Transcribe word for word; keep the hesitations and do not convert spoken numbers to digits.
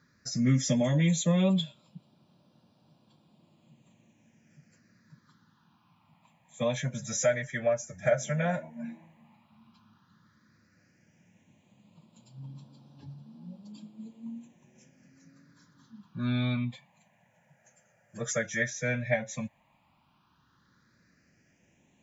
to move some armies around. Fellowship is deciding if he wants to pass or not. And looks like Jason had some